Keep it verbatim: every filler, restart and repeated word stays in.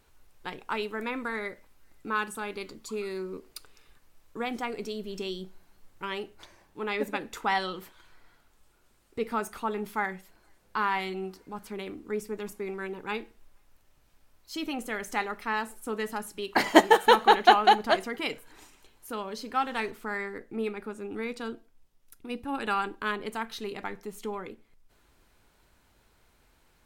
like I remember Ma decided to rent out a D V D, right, when I was about twelve, because Colin Firth and what's her name, Reese Witherspoon were in it, right? She thinks they're a stellar cast, so this has to be something that's not going to traumatise her kids. So she got it out for me and my cousin Rachel. We put it on, and it's actually about this story.